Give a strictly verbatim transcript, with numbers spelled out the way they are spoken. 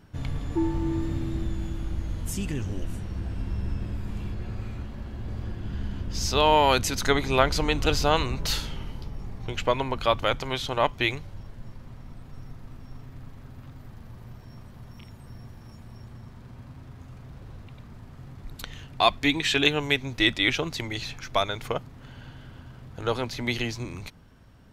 Ziegelhof. So, jetzt wird es, glaube ich, langsam interessant. Bin gespannt, ob wir gerade weiter müssen oder abbiegen. Abbiegen stelle ich mir mit dem D D schon ziemlich spannend vor. Und auch ein ziemlich riesen